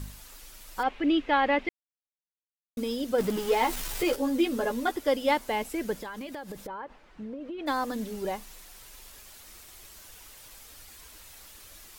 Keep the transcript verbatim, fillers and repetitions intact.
अपनी कारा च नहीं बदली ऐ ते उंदी मरम्मत करियै पैसे बचाने दा विचार मिगी नामंजूर ऐ।